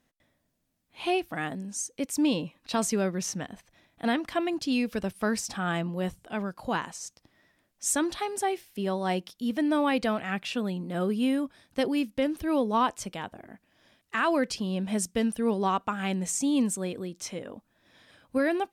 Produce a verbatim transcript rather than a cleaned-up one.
Hey friends, it's me, Chelsea Weber Smith, and I'm coming to you for the first time with a request. Sometimes I feel like, even though I don't actually know you, that we've been through a lot together. Our team has been through a lot behind the scenes lately too. We're in the